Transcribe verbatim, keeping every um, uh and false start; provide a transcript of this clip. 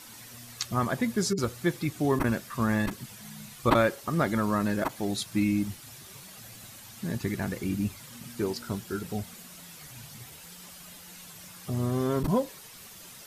Um, I think this is a fifty-four minute print, but I'm not going to run it at full speed. I'm going to take it down to eighty. It feels comfortable. Um, oh,